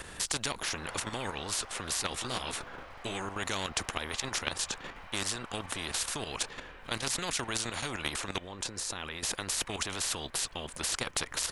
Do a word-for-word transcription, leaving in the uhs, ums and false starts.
The deduction of morals from self-love, or a regard to private interest, is an obvious thought, and has not arisen wholly from the wanton sallies and sportive assaults of the sceptics.